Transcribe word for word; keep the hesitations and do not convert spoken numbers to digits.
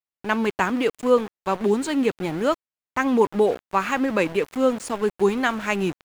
năm mươi tám địa phương và bốn doanh nghiệp nhà nước, tăng một bộ và hai mươi bảy địa phương so với cuối năm hai nghìn